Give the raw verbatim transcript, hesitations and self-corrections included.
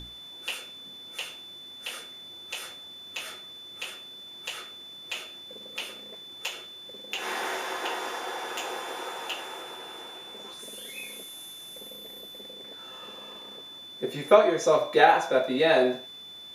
If you felt yourself gasp at the end,